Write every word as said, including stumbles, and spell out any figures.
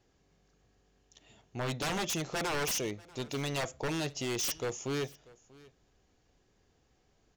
мой дом очень хороший тут у меня в комнате есть шкафы